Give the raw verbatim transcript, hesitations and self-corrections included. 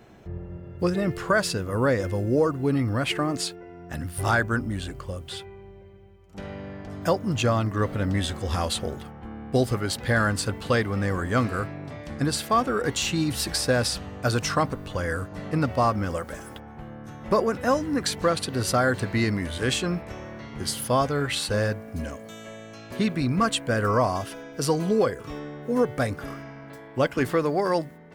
with an impressive array of award-winning restaurants and vibrant music clubs. Elton John grew up in a musical household. Both of his parents had played when they were younger, and his father achieved success as a trumpet player in the Bob Miller Band. But when Elton expressed a desire to be a musician, his father said no. He'd be much better off as a lawyer or a banker. Luckily for the world,